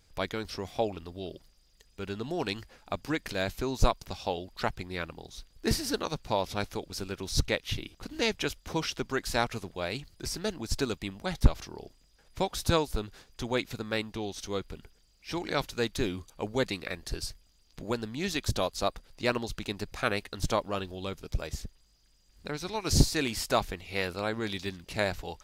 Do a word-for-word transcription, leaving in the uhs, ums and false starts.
by going through a hole in the wall. But in the morning, a bricklayer fills up the hole, trapping the animals. This is another part I thought was a little sketchy. Couldn't they have just pushed the bricks out of the way? The cement would still have been wet after all. Fox tells them to wait for the main doors to open. Shortly after they do, a wedding enters. But when the music starts up, the animals begin to panic and start running all over the place. There is a lot of silly stuff in here that I really didn't care for,